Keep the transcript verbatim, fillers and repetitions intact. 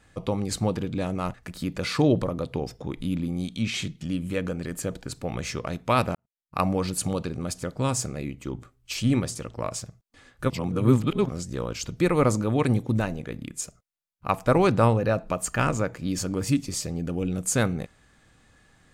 Потом, не смотрит ли она какие-то шоу про готовку или не ищет ли веган-рецепты с помощью айпада, а может смотрит мастер-классы на YouTube. Чьи мастер-классы? Как же да вы вдруг сделать, что первый разговор никуда не годится. А второй дал ряд подсказок, и, согласитесь, они довольно ценные.